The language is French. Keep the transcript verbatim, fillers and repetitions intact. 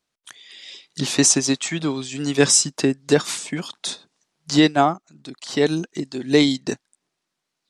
Il fait ses études aux universités d'Erfurt, d'Iéna, de Kiel et de Leyde.